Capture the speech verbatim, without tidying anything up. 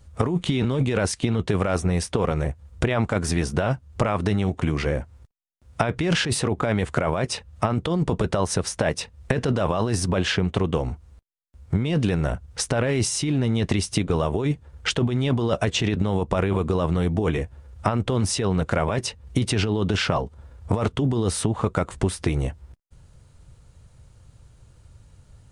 Руки и ноги раскинуты в разные стороны, прям как звезда, правда неуклюжая. Опершись руками в кровать, Антон попытался встать, это давалось с большим трудом. Медленно, стараясь сильно не трясти головой, чтобы не было очередного порыва головной боли, Антон сел на кровать и тяжело дышал, во рту было сухо, как в пустыне.